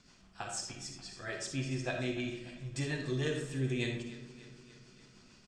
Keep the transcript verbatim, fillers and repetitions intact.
uh, species, right? Species that maybe didn't live through the